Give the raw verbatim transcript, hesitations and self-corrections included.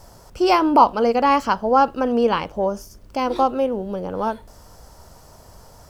พี่แอมบอกมาเลยก็ได้ค่ะเพราะว่ามันมีหลายโพสต์แก้มก็ไม่รู้เหมือนกันว่า